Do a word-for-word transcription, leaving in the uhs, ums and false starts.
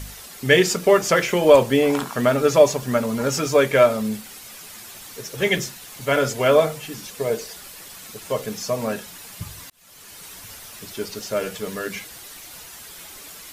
May support sexual well-being for men. This is also for men and women. This is like, um, it's, I think it's Venezuela. Jesus Christ. The fucking sunlight has just decided to emerge.